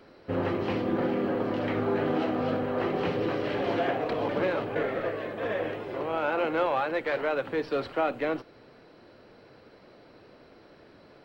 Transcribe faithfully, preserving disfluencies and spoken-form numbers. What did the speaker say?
Well, I don't know. I think I'd rather face those crowd guns.